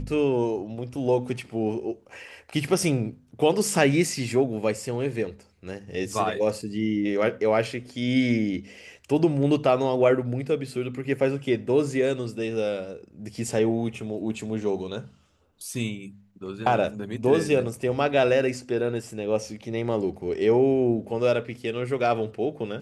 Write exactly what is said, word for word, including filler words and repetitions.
muito, muito louco, tipo. o- Porque, tipo assim, quando sair esse jogo vai ser um evento, né? Esse Vai. negócio de. Eu, a- eu acho que todo mundo tá num aguardo muito absurdo, porque faz o quê? Doze anos desde a... de que saiu o último, o último jogo, né? Sim, doze anos, em Cara, doze dois mil e treze. anos, tem uma galera esperando esse negócio que nem maluco. Eu, quando eu era pequeno, eu jogava um pouco, né?